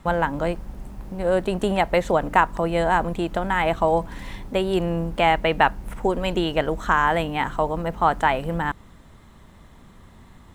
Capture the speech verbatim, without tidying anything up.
วันหลังก็เออจริงๆอย่าไปสวนกลับเขาเยอะอะบางทีเจ้านายเขาได้ยินแกไปแบบพูดไม่ดีกับลูกค้าอะไรเงี้ยเขาก็ไม่พอใจขึ้นมา